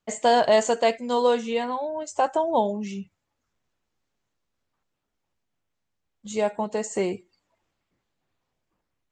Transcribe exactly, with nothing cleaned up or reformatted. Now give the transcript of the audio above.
esta, essa tecnologia não está tão longe de acontecer.